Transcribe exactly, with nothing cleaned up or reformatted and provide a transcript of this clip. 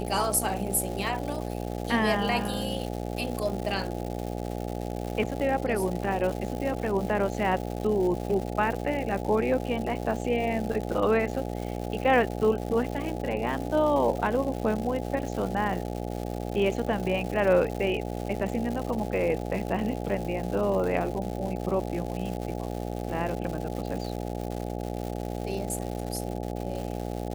complicado, ¿sabes? Enseñarlo y ah. verla allí encontrando. Eso te iba a preguntar, eso te iba a preguntar, o sea, tu, tu parte del acorio, quién la está haciendo y todo eso. Y claro, tú, tú estás entregando algo que fue muy personal. Y eso también, claro, te, te estás sintiendo como que te estás desprendiendo de algo muy propio, muy íntimo. Claro, tremendo proceso. Sí, exacto, sí. Eh,